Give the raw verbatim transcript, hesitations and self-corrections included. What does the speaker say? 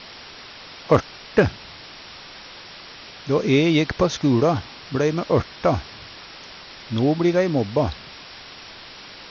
ørte. Da jeg gikk på skolen, ble jeg med ørta. Nå blir jeg mobba.